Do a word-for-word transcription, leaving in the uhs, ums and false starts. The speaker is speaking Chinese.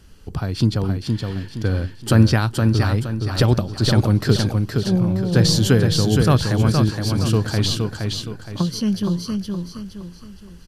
派性教育、性教育的专家专家教导这相关课程。课程在十岁的时候，我不知道台湾是什么时候开始开始。哦，现在就现在就现在就现在就。